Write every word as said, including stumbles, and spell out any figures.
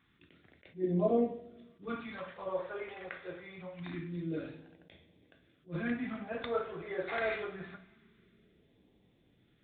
بالمرض وكلا الطرفين مستفيد بإذن الله. وهذه الندوة هي سند